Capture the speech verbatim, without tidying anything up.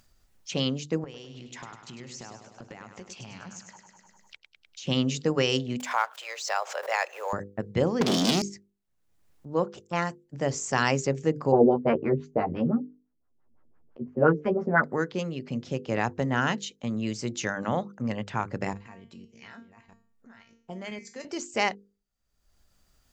Change the way you talk to yourself about the task. Change the way you talk to yourself about your abilities. Look at the size of the goal that you're setting. If those things aren't working, you can kick it up a notch and use a journal. I'm going to talk about how to do that. And then it's good to set